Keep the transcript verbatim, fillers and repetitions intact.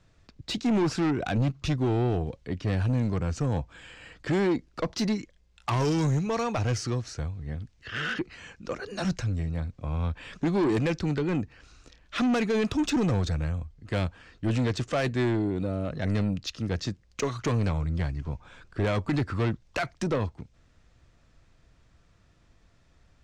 튀김옷을 안 입히고 이렇게 하는 거라서 그 껍질이 아우 뭐라고 말할 수가 없어요. 그냥 노릇노릇한 게 그냥. 어. 그리고 옛날 통닭은 한 마리가 그냥 통째로 나오잖아요. 그러니까 요즘같이 프라이드나 양념치킨 같이 쪼각쪼각 나오는 게 아니고 그래갖고 이제 그걸 딱 뜯어갖고